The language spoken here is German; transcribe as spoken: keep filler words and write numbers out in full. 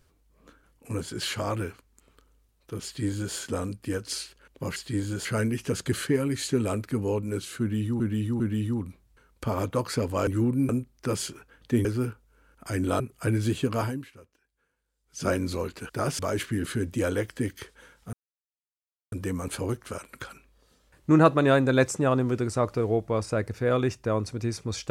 Und es ist schade, dass dieses Land jetzt, was dieses wahrscheinlich das gefährlichste Land geworden ist für die, Ju- für die, Ju- für die Juden. Paradoxerweise Juden, dass den ein Land eine sichere Heimstatt sein sollte. Das Beispiel für Dialektik, an dem man verrückt werden kann. Nun hat man ja in den letzten Jahren immer wieder gesagt, Europa sei gefährlich, der Antisemitismus steigt.